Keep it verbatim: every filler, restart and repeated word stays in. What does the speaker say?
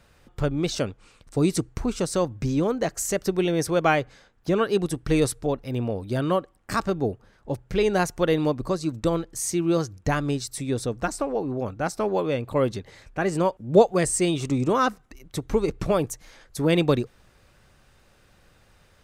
permission for you to push yourself beyond the acceptable limits whereby you're not able to play your sport anymore. You're not capable of playing that sport anymore because you've done serious damage to yourself. That's not what we want. That's not what we're encouraging. That is not what we're saying you should do. You don't have to prove a point to anybody.